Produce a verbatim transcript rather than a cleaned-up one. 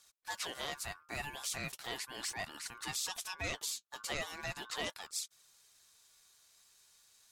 Put your hands in bed in a soft cashmere sweater for just sixty minutes until you meditate.